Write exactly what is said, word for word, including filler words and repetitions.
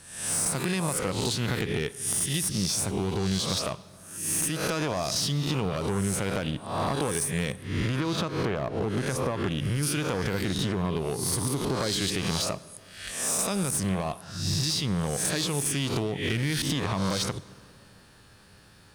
昨年末から今年にかけて次々に施策を導入しました。ツイッターでは新機能が導入されたり、あとはですね、ビデオチャットやポッドキャストアプリ、ニュースレターを手掛ける企業などを続々と買収していきました。さんがつには自身の最初のツイートを エヌエフティー で販売したこと